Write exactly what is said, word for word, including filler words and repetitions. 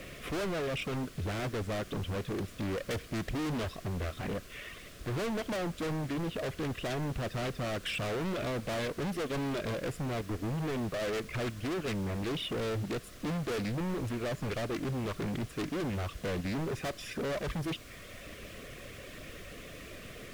vorher ja schon Ja gesagt und heute ist die F D P noch an der Reihe. Wir wollen nochmal ein wenig auf den kleinen Parteitag schauen, äh, bei unseren äh, Essener Grünen, bei Kai Gehring nämlich, äh, jetzt in Berlin. Sie saßen gerade eben noch im I C E nach Berlin. Es hat äh, offensichtlich